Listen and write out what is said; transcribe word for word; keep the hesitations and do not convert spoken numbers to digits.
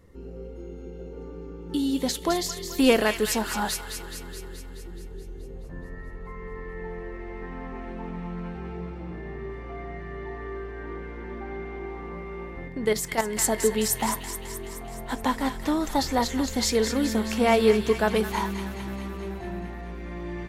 Y después cierra tus ojos. Descansa tu vista. Apaga todas las luces y el ruido que hay en tu cabeza.